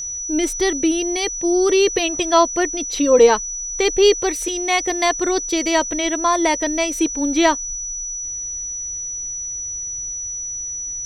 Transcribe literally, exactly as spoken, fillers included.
Mister बीन ने पूरी पेंटिंगा उप्पर निच्छी ओड़ेआ ते फ्ही परसीने कन्नै भरोचे दे अपने रूमालै कन्नै इस्सी पूंझेआ।